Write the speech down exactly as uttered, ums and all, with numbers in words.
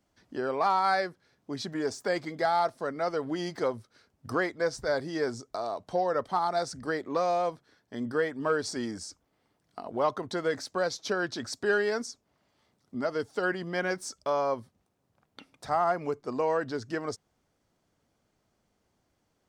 You're live. We should be just thanking God for another week of greatness that he has uh, poured upon us, great love and great mercies. Uh, welcome to the Express Church Experience. Another thirty minutes of time with the Lord, just giving us